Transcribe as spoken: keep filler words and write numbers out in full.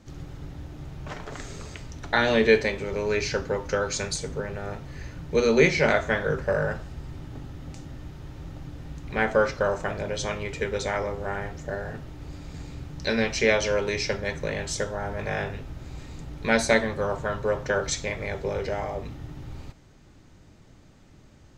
I only did things with Alicia, broke Darks, and Sabrina. With Alicia, I fingered her. My first girlfriend that is on YouTube is I Love Ryan Fair. And then she has her Alicia Mickley Instagram, and then my second girlfriend, Brooke Dirks, gave me a blowjob.